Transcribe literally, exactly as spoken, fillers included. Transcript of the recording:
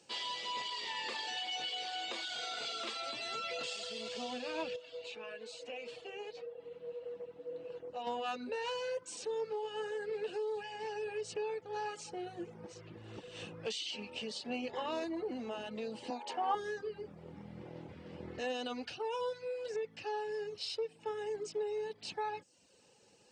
Going out, trying to stay fit. Oh, I met someone who wears your glasses. She kissed me on my new futon, and I'm clumsy 'cause she finds me attractive.